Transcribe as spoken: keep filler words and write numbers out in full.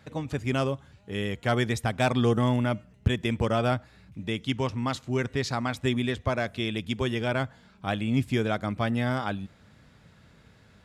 confeccionado, eh, cabe destacarlo, ¿no? Una pretemporada de equipos más fuertes a más débiles para que el equipo llegara al inicio de la campaña al